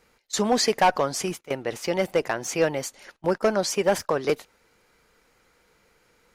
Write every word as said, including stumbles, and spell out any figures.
Su música consiste en versiones de canciones muy conocidas con letras